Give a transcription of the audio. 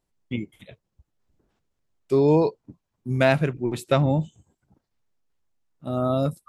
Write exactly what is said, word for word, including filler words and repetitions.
ठीक है। तो मैं फिर पूछता हूँ। अ,